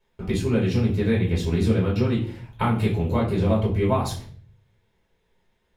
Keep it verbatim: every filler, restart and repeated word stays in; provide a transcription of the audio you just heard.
sulle regioni tirreniche e sulle isole maggiori, anche con qualche isolato piovasco.